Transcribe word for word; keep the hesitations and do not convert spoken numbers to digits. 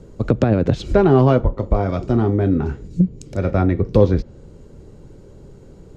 Haipakkapäivä tässä. Tänään on haipakkapäivä, tänään mennään. Vedetään niinku tosissaan.